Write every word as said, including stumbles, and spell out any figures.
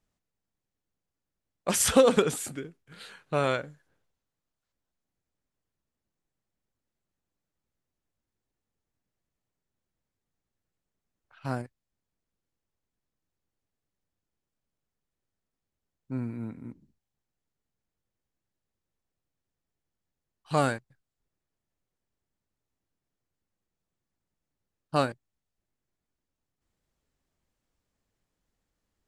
あ、そうですね。はい。はい。うんうんうん。はい。はい。